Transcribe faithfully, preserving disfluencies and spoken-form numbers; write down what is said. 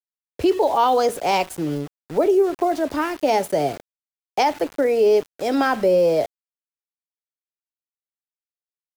people always ask me, where do you record your podcast at? At the crib, in my bed,